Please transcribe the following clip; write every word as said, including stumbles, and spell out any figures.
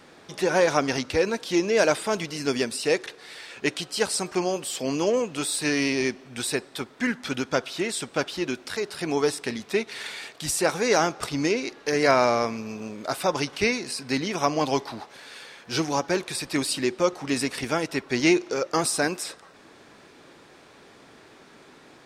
littéraire américaine qui est née à la fin du dix-neuvième siècle et qui tire simplement son nom de, ces, de cette pulpe de papier, ce papier de très très mauvaise qualité qui servait à imprimer et à, à fabriquer des livres à moindre coût. Je vous rappelle que c'était aussi l'époque où les écrivains étaient payés euh, un cent